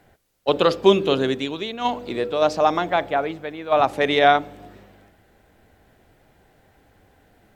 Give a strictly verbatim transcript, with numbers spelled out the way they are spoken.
Otros puntos de Vitigudino y de toda Salamanca que habéis venido a la feria